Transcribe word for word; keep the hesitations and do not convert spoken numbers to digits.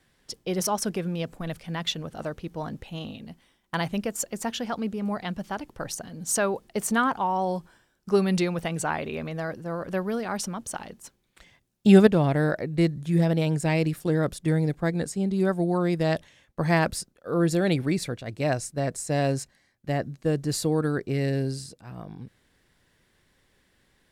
it has also given me a point of connection with other people in pain. And I think it's it's actually helped me be a more empathetic person. So it's not all gloom and doom with anxiety. I mean, there there there really are some upsides. You have a daughter. Did you have any anxiety flare-ups during the pregnancy? And do you ever worry that perhaps, or is there any research, I guess, that says that the disorder is um,